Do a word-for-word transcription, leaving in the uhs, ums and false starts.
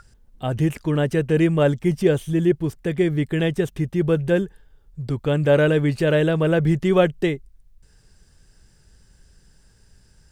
आधीच कुणाच्या तरी मालकीची असलेली पुस्तके विकण्याच्या स्थितीबद्दल दुकानदाराला विचारायला मला भीती वाटते.